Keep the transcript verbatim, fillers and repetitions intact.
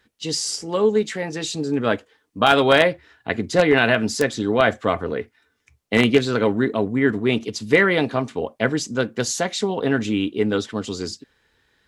just slowly transitions into like, by the way, I can tell you're not having sex with your wife properly. And he gives it like a, re- a weird wink. It's very uncomfortable. Every the, the sexual energy in those commercials is